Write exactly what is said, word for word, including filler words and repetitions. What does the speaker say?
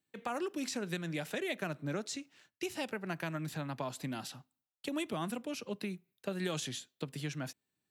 Και παρόλο που ήξερα ότι δεν με ενδιαφέρει, έκανα την ερώτηση τι θα έπρεπε να κάνω αν ήθελα να πάω στη NASA. Και μου είπε ο άνθρωπος ότι θα τελειώσεις το πτυχίο σου με αυτή